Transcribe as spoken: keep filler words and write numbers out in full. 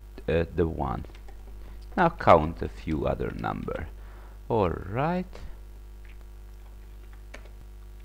uh, the one. Now count a few other number. All right.